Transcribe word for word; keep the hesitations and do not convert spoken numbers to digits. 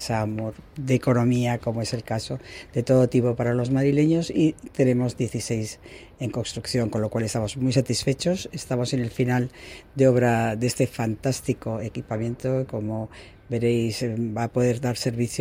de economía, como es el caso, de todo tipo para los madrileños, y tenemos dieciséis en construcción, con lo cual estamos muy satisfechos. Estamos en el final de obra de este fantástico equipamiento. Como veréis, va a poder dar servicio